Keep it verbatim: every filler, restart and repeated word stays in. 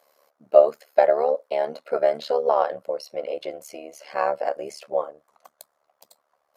Both federal and provincial law enforcement agencies have at least one.